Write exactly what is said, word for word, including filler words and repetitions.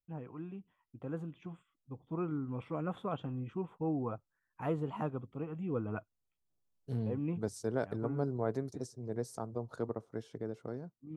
هيقول لي انت لازم تشوف دكتور المشروع نفسه عشان يشوف هو عايز الحاجه بالطريقه دي ولا لا. امم فاهمني؟ بس لا، يعني اللي هم كل المعيدين بتحس ان لسه عندهم خبرة فريش كده شوية.